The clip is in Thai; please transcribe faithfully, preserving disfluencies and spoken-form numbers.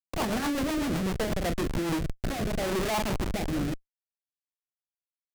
ก่อนหน้านี้เรื่องมันเป็นปกติดีเคยไปรู้ว่าเขาคิดแบบนี้